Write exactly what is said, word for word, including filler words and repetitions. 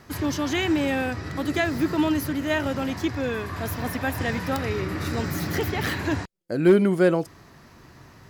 qui ont changé, mais euh, en tout cas, vu comment on est solidaire dans l'équipe, euh, ce principal c'est la victoire et je suis très fière. Le nouvel entraîneur